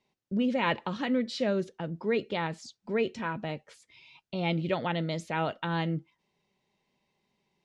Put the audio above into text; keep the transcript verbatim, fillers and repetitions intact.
we've had a hundred shows of great guests, great topics, and you don't want to miss out on